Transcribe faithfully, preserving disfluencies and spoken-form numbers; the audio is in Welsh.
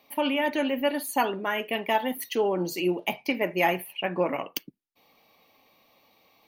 Etholiad o lyfr y Salmau gan Gareth Jones yw Etifeddiaeth Rhagorol.